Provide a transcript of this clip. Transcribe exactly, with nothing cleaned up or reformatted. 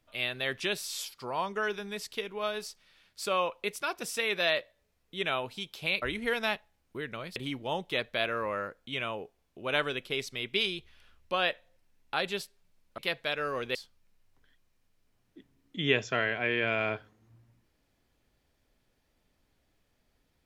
and they're just stronger than this kid was. So it's not to say that, you know, he can't. Are you hearing that weird noise? He won't get better, or, you know, whatever the case may be. But I just get better, or this. Yeah, sorry. I, uh,